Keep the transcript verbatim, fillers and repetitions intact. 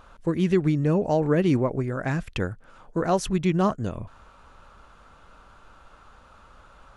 For either we know already what we are after, or else we do not know.